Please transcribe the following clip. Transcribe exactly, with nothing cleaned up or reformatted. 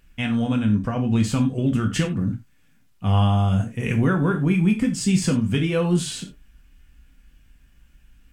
man, woman, and probably some older children. Uh, we're, we're, we we could see some videos